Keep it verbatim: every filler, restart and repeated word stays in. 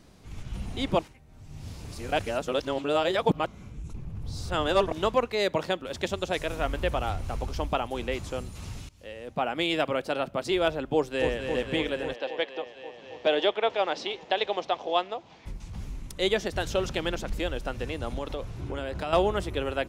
Y por... Si queda solo este hombre de gehiago, pues se me da el... No porque, por ejemplo, es que son dos icarries realmente para... Tampoco son para muy late, son eh, para mid, aprovechar las pasivas, el boost de, de, de Piglet en este aspecto. Pero yo creo que aún así, tal y como están jugando, ellos están, son los que menos acciones están teniendo. Han muerto una vez cada uno, sí que es verdad